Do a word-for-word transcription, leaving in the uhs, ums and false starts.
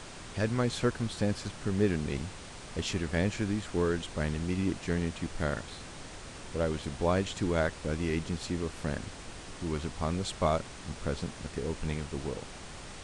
Had my circumstances permitted me, I should have answered these words by an immediate journey to Paris, but I was obliged to act by the agency of a friend, who was upon the spot and present at the opening of the will.